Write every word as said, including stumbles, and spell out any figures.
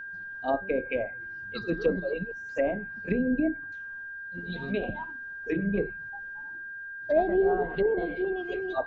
Oke, oke. Itu contoh ini sen, ringgit, me, ringgit. Ringgit.